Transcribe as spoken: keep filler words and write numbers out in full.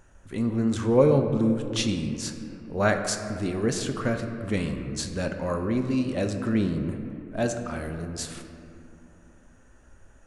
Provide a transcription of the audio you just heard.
England's royal blue cheese lacks the aristocratic veins that are really as green as Ireland's